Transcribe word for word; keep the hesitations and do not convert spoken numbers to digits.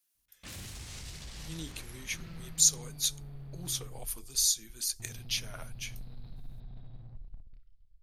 Many commercial websites also offer this service at a charge.